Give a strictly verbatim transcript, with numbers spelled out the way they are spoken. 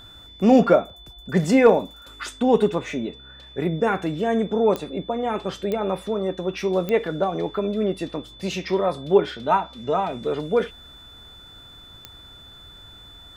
Ну-ка, где он? Что тут вообще есть? Ребята, я не против. И понятно, что я на фоне этого человека, да, у него комьюнити там в тысячу раз больше, да, да, даже больше.